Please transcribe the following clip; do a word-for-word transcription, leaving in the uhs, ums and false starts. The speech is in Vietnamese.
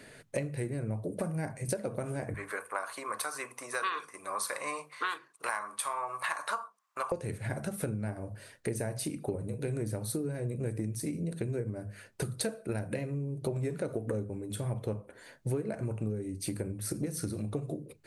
Em thấy là nó cũng quan ngại, rất là quan ngại về việc là khi mà ChatGPT ra đời ừ. thì nó sẽ ừ. làm cho hạ thấp, nó có thể hạ thấp phần nào cái giá trị của những cái người giáo sư hay những người tiến sĩ, những cái người mà thực chất là đem cống hiến cả cuộc đời của mình cho học thuật, với lại một người chỉ cần sự biết sử dụng một công cụ.